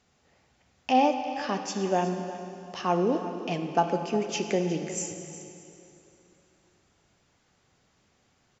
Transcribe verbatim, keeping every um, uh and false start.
Add Katiram paru and barbecue chicken wings.